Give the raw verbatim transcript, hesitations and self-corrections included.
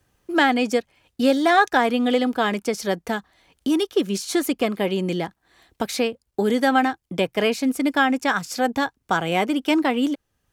Manager എല്ലാ കാര്യങ്ങളിലും കാണിച്ച ശ്രദ്ധ എനിക്ക് വിശ്വസിക്കാൻ കഴിയുന്നില്ല, പക്ഷേ ഒരു തവണ ഡെക്കറേഷൻസിനു കാണിച്ച അശ്രദ്ധ പറയാതിരിക്കാൻ കഴിയില്ല.